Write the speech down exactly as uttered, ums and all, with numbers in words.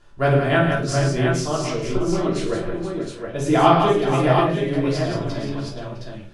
Rather man had the same man Sancho to the way was read, as the object of the object was now attained.